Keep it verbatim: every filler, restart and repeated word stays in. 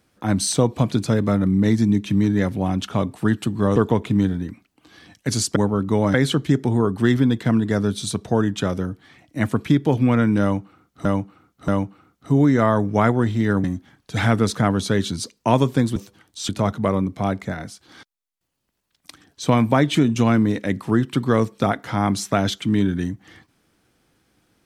I'm so pumped to tell you about an amazing new community I've launched called Grief to Growth Circle Community. It's a space where we're going, a space for people who are grieving to come together to support each other, and for people who want to know, know, know who we are, why we're here, to have those conversations, all the things we talk about on the podcast. So I invite you to join me at grief to growth dot com slash community